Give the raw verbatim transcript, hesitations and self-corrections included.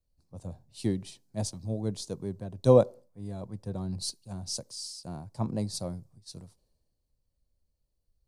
with a huge, massive mortgage that we were about to do it. We uh, we did own uh, six uh, companies, so we sort of